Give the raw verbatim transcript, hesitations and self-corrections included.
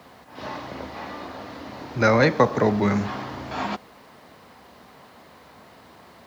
давай попробуем